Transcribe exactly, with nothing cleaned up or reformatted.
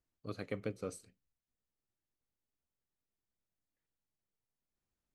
O sea, ¿qué pensaste?